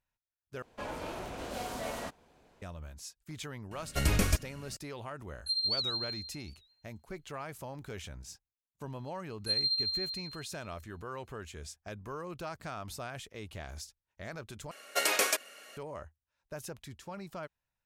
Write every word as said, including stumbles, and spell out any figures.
They're Elements, featuring rust-proof stainless steel hardware, weather-ready teak, and quick-dry foam cushions. For Memorial Day, get fifteen percent off your Burrow purchase at burrow.com slash ACAST and up to twenty dollars. That's up to twenty-five